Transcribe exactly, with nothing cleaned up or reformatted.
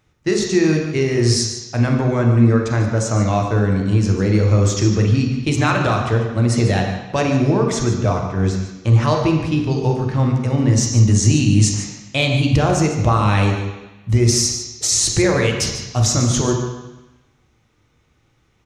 This dude is a number one New York Times bestselling author, and he's a radio host too, but he, he's not a doctor, let me say that, but he works with doctors in helping people overcome illness and disease, and he does it by this spirit of some sort